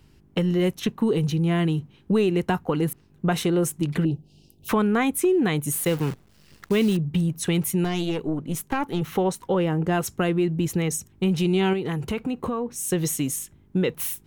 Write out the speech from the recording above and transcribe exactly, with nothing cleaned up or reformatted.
electrical engineering, where he later collect bachelor's degree. For nineteen ninety-seven, when he be twenty-nine years old, he start in First Oil and Gas Private Business, Engineering and Technical Services, M E T S,